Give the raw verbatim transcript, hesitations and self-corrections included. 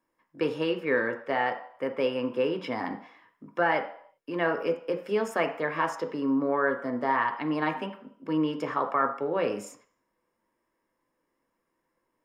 behavior that, that they engage in. But, you know, it, it feels like there has to be more than that. I mean, I think we need to help our boys